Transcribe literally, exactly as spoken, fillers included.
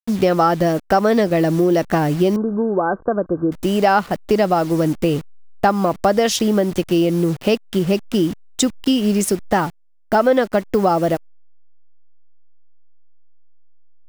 ಅನನ್ಯವಾದ ಕವನಗಳ ಮೂಲಕ ಎಂದಿಗೂ ವಾಸ್ತವತೆಗೆ ತೀರಾ ಹತ್ತಿರವಾಗುವಂತೆ ತಮ್ಮ ಪದ ಶ್ರೀಮಂತಿಕೆಯನ್ನು ಹೆಕ್ಕಿ ಹೆಕ್ಕಿ ಚುಕ್ಕಿ ಇರಿಸುತ್ತಾ ಕವನ ಕಟ್ಟುವ ಅವರ